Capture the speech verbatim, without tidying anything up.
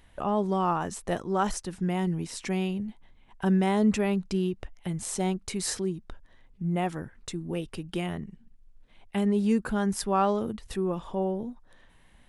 all laws that lust of man restrain, a man drank deep and sank to sleep, never to wake again. And the Yukon swallowed through a hole